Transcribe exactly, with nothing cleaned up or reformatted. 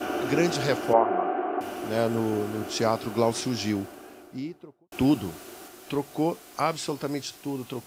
grande reforma, né, no, no Teatro Glaucio Gil. E trocou tudo, trocou absolutamente tudo, trocou